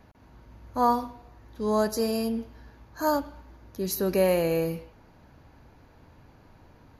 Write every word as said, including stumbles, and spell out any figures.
어 두어진 합 길 속에